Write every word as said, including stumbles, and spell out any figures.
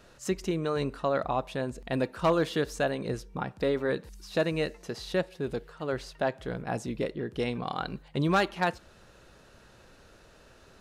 sixteen million color options, and the color shift setting is my favorite, setting it to shift through the color spectrum as you get your game on. And you might catch